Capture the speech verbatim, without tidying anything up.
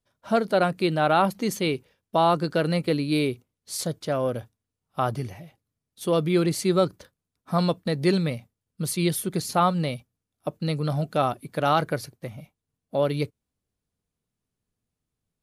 ہر طرح کی ناراستی سے پاک کرنے کے لیے سچا اور عادل ہے۔ سو ابھی اور اسی وقت ہم اپنے دل میں مسیح یسوع کے سامنے اپنے گناہوں کا اقرار کر سکتے ہیں اور یہ